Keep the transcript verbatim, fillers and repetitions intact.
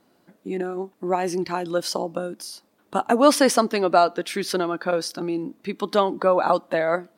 you know, rising tide lifts all boats. But I will say something about the true Sonoma Coast. I mean, people don't go out there